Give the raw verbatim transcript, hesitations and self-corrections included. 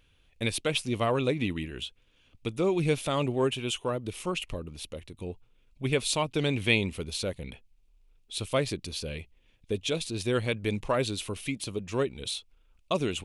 and especially of our lady readers. But though we have found words to describe the first part of the spectacle, we have sought them in vain for the second. Suffice it to say, that just as there had been prizes for feats of adroitness, others